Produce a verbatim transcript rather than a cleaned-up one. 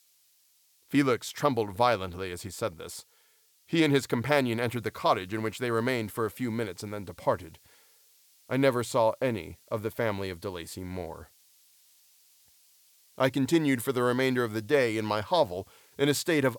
Felix trembled violently as he said this. He and his companion entered the cottage, in which they remained for a few minutes and then departed. I never saw any of the family of De Lacy more. I continued for the remainder of the day in my hovel in a state of